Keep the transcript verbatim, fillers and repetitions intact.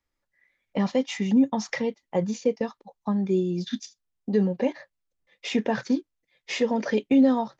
Et en fait, je suis venue en scred à dix-sept heures pour prendre des outils de mon père. Je suis partie, je suis rentrée une heure en retard.